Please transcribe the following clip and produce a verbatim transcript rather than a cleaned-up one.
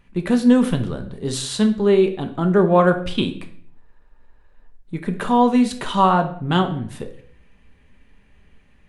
Because Newfoundland is simply an underwater peak, you could call these cod mountain fish.